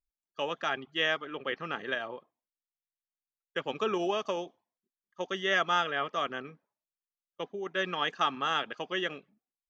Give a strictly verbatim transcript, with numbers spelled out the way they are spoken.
เขาอาการแย่ไปลงไปเท่าไหนแล้วแต่ผมก็รู้ว่าเขาเขาก็แย่มากแล้วตอนนั้นเขาพูดได้น้อยคำมากแต่เขาก็ยัง